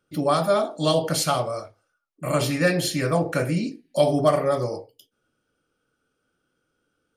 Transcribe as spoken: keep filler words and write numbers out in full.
situada l'alcassaba, residència del cadí o governador.